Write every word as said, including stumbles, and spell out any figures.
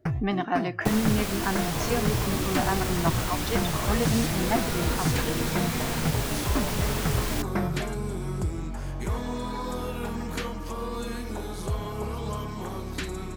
Minerale können neben anderen Zeolithen unter anderem noch Bauxit, Olivin und Nephelin abbilden.